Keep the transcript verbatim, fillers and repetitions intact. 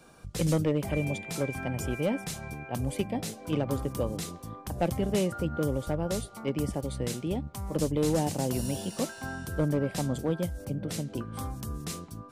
en donde dejaremos que florezcan las ideas, la música y la voz de todos. A partir de este y todos los sábados, de diez a doce del día, por W A Radio México, donde dejamos huella en tus sentidos.